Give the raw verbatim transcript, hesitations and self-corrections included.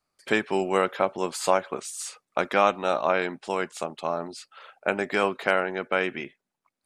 people were a couple of cyclists, a gardener I employed sometimes, and a girl carrying a baby.